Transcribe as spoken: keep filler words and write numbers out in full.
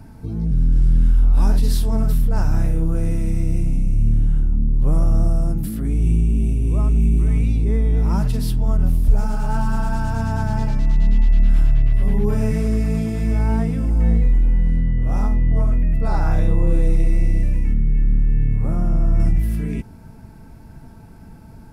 I just wanna fly away, run free, run free yeah. I just wanna fly away, fly away. I wanna fly away, run free.